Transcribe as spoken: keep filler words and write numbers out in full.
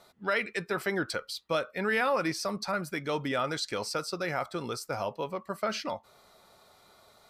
right at their fingertips. But in reality, sometimes they go beyond their skill set, so they have to enlist the help of a professional.